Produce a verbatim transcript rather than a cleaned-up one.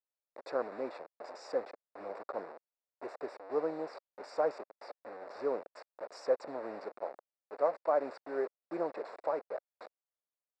Determination is essential in overcoming it. It's this willingness, decisiveness, and resilience that sets Marines apart. With our fighting spirit, we don't just fight battles,